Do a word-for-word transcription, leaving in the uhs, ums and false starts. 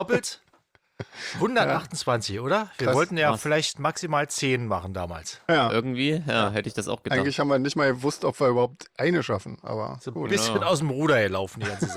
doppelt hundertachtundzwanzig, ja. Oder? Wir Krass. wollten ja Krass. vielleicht maximal zehn machen damals. Ja. Irgendwie, ja, hätte ich das auch gedacht. Eigentlich haben wir nicht mal gewusst, ob wir überhaupt eine schaffen, aber so ein bisschen ja. aus dem Ruder gelaufen die ganze Sache.